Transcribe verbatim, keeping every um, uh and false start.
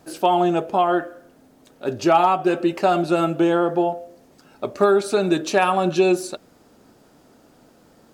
is falling apart, a job that becomes unbearable, a person that challenges